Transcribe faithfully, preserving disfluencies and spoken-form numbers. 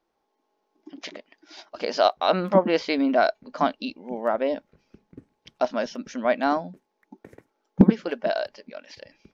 Chicken. Okay, so I'm probably assuming that we can't eat raw rabbit. That's my assumption right now. Probably for the better, to be honest. Though.